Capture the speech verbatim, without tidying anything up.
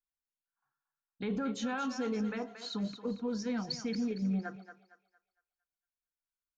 Les Dodgers et les Mets sont opposés en séries éliminatoires.